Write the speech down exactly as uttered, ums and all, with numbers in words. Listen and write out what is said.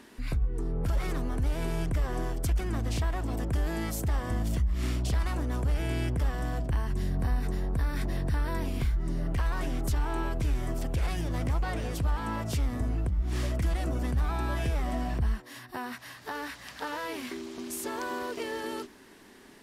Putting on my makeup, taking another shot of all the good stuff. Shining when I wake up. I, I, I, I, I ain't talking, forget you like nobody is watching. Good at moving on, yeah. I, I, I, I, so you.